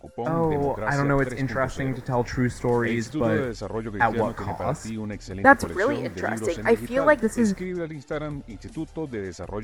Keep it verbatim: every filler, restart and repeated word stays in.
Oh, I don't know, it's interesting to tell true stories, but at what cost? That's really interesting. I feel like this is